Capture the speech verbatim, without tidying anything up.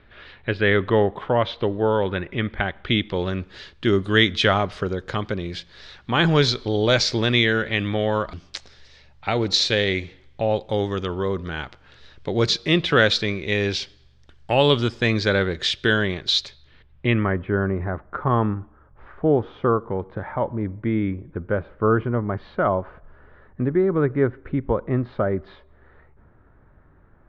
as they go across the world and impact people and do a great job for their companies. Mine was less linear and more, I would say, all over the roadmap. But what's interesting is all of the things that I've experienced in my journey have come full circle to help me be the best version of myself and to be able to give people insights